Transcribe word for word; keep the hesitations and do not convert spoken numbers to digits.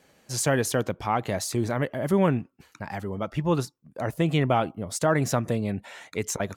Sorry to start the podcast too, because I mean, everyone, not everyone, but people just are thinking about, you know, starting something, and it's like,